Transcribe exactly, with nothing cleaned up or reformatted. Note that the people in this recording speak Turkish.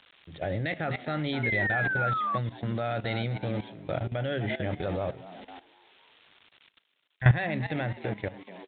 hani ne katsan iyidir yani arkadaşlık konusunda, deneyim konusunda. Ben öyle düşünüyorum biraz abi. Aha, Endisi Mensi yok.